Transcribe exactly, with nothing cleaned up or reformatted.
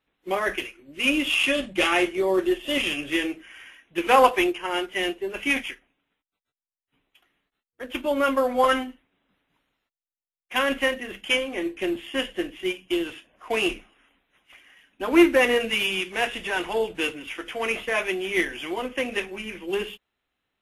marketing. These should guide your decisions in developing content in the future. Principle number one, content is king and consistency is queen. Now, we've been in the message on hold business for twenty-seven years, and one thing that we've listed